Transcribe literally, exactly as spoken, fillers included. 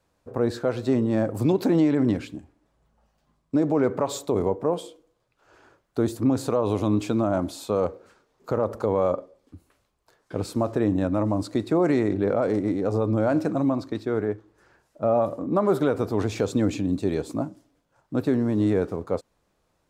Происхождение внутреннее или внешнее? Наиболее простой вопрос. То есть мы сразу же начинаем с краткого рассмотрения нормандской теории или а заодно и антинормандской теории. На мой взгляд, это уже сейчас не очень интересно, но тем не менее я этого касаюсь.